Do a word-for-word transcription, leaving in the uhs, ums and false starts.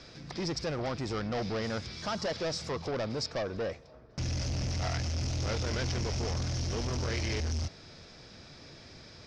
These extended warranties are a no-brainer. Contact us for a quote on this car today. All right, so as I mentioned before, aluminum radiator,